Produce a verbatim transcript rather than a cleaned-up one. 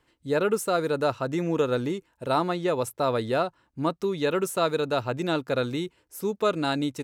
ಎರಡು ಸಾವಿರದ ಹದಿಮೂರರಲ್ಲಿ ರಾಮಯ್ಯಾ ವಸ್ತಾವಯ್ಯಾ ಮತ್ತು ಎರಡು ಸಾವಿರದ ಹದಿನಾಲ್ಕರಲ್ಲಿ ಸೂಪರ್ ನಾನಿ